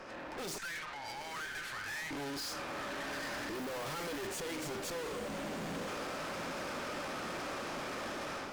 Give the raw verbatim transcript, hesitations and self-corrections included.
It was thinking about all the different angles. You know, how many takes it took.